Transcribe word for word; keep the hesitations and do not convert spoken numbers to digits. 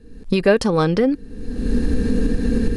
You go to London?